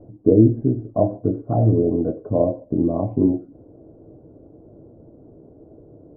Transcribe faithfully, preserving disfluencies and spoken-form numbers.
gases of the firing that caused the Martians